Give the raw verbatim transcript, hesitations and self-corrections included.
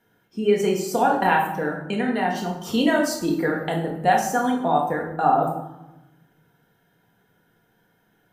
He is a sought-after international keynote speaker and the best-selling author of